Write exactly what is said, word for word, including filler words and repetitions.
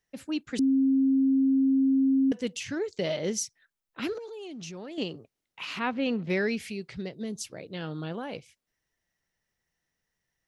if we pres- but the truth is, I'm really enjoying having very few commitments right now in my life.